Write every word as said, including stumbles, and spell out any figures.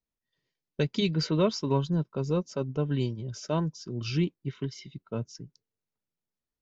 Такие государства должны отказаться от давления, санкций, лжи и фальсификаций.